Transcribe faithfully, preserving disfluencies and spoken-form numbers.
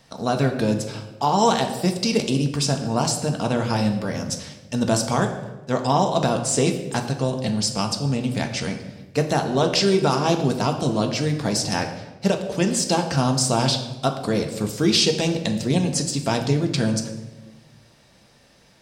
leather goods, all at fifty to eighty percent less than other high-end brands. And the best part? They're all about safe, ethical, and responsible manufacturing. Get that luxury vibe without the luxury price tag. Hit up quince.com slash upgrade for free shipping and three sixty-five day returns.